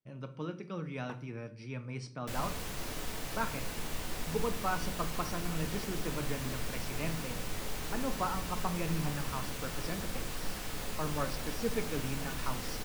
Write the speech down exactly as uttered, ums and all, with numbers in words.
and the political reality that G M A spelled out? Bakit? Bukod pa sa pagpasa ng legislative agenda ng presidente, ano pa ang kapangyarihan ng House of Representatives? Or more specifically, ng House